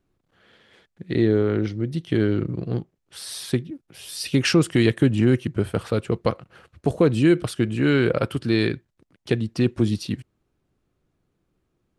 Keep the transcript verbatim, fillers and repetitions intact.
Et euh, je me dis que on- c'est c'est quelque chose qu'il n'y a que Dieu qui peut faire ça, tu vois pas. Pourquoi Dieu? Parce que Dieu a toutes les qualités positives.